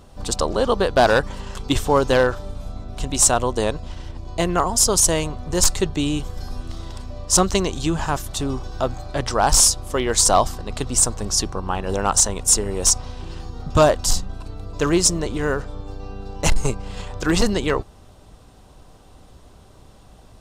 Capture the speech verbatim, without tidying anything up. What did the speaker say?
just a little bit better before they can be settled in. And they're also saying this could be something that you have to uh, address for yourself, and it could be something super minor. They're not saying it's serious, but the reason that you're the reason that you're